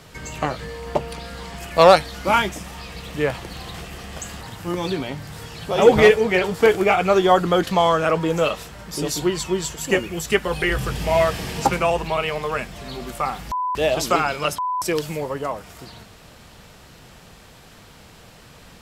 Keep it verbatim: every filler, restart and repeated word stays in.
All right. All right. Thanks. Yeah. What are we gonna do, man? No, we'll get it. We'll get it. We'll fit, we got another yard to mow tomorrow, and that'll be enough. We just, we just, we just skip. We'll skip our beer for tomorrow. And spend all the money on the rent, and we'll be fine. Yeah, it's fine unless steals more of our yard.